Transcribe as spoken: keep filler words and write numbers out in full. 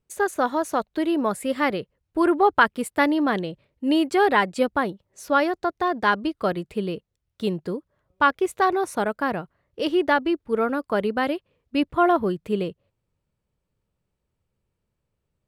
ଉଣେଇଶଶହ ସତୁରି ମସିହାରେ ପୂର୍ବ ପାକିସ୍ତାନୀମାନେ ନିଜ ରାଜ୍ୟ ପାଇଁ ସ୍ୱାୟତ୍ତତା ଦାବି କରିଥିଲେ, କିନ୍ତୁ ପାକିସ୍ତାନ ସରକାର ଏହି ଦାବି ପୂରଣ କରିବାରେ ବିଫଳ ହୋଇଥିଲେ ।